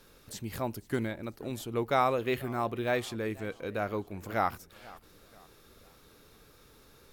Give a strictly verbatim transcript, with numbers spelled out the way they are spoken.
dat migranten kunnen en dat ons lokale, regionaal bedrijfsleven uh, daar ook om vraagt.